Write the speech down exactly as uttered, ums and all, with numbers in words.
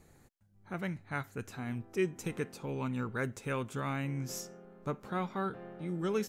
Having half the time did take a toll on your red tail drawings, but Prowheart, you really